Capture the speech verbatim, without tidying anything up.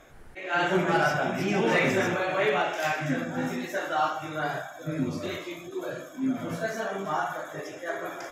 वही बात कर जैसे कि सर दांत गिर रहा है उसके चिंटू है उसका सर हम बात करते हैं कि क्या